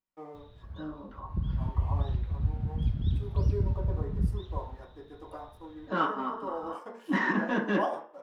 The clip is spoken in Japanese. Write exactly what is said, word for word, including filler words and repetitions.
なるほど。なんかはい、あの中華系の方がいてスーパーもやっててとかそういうことを